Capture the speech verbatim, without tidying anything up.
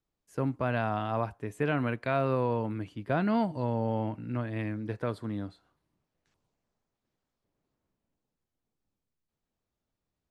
¿Son para abastecer al mercado mexicano o no, eh, de Estados Unidos?